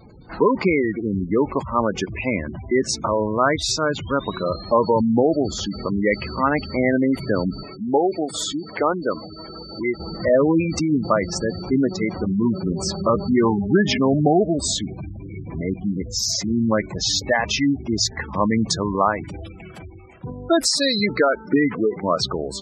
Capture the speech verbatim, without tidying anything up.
Located in Yokohama, Japan, it's a life-size replica of a mobile suit from the iconic anime film Mobile Suit Gundam, with L E D lights that imitate the movements of the original mobile suit, making it seem like the statue is coming to life. Let's say you've got big weight loss goals,